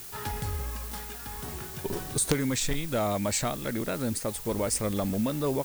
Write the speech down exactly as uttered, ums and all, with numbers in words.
ستړي مشي د مشال لډیورا د امستاسو کوربای سره لمومند